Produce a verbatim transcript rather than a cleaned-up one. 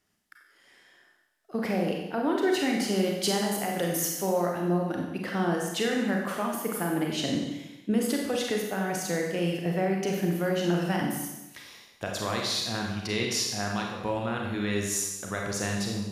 Okay, I want to return to Jenna's evidence for a moment because during her cross-examination, Mister Pushka's barrister gave a very different version of events. That's right, um, he did. Uh, Michael Bowman, who is representing